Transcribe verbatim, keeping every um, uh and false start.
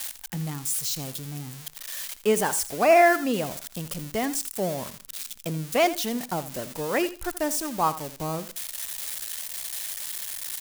announced the Shaggy Man, is a square meal in condensed form. Invention of the great Professor Wogglebug